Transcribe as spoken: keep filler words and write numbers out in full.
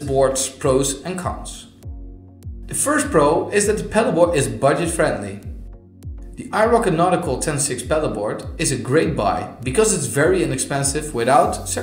board's pros and cons. The first pro is that the paddleboard is budget friendly. The iRocket Nautical ten six paddleboard is a great buy because it's very inexpensive without